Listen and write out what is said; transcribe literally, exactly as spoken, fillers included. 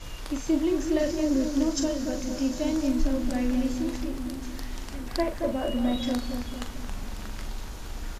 His siblings left him with no choice but to defend himself by releasing statements and threats about the matter.